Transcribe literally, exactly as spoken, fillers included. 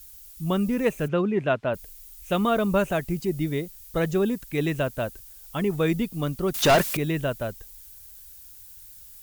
मंदिरे सजवली जातात, समारंभासाठीचे दिवे प्रज्वलित केले जातात आणि वैदिक मंत्रोच्चार केले जातात.